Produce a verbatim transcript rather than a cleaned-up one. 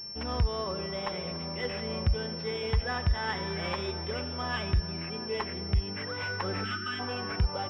Ngobole ngezinto nje zakhayo don't mind izinto eziningi